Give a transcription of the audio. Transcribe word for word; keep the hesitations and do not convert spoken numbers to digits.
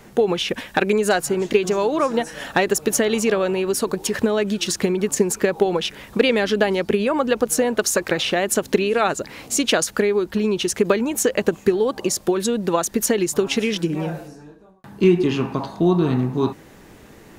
помощи организациями третьего уровня, а это специализированная и высокотехнологическая медицинская помощь, время ожидания приема для пациентов сокращается в три раза. Сейчас в краевой клинической больнице этот пилот используют два специалиста учреждения. Эти же подходы они будут